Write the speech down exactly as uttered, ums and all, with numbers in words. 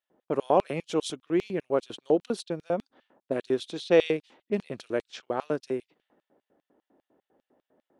but all angels agree in what is noblest in them, that is to say, in intellectuality.